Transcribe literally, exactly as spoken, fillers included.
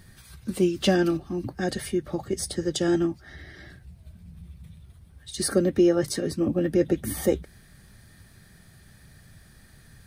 the journal. I'll add a few pockets to the journal. It's just going to be a little, it's not going to be a big thick.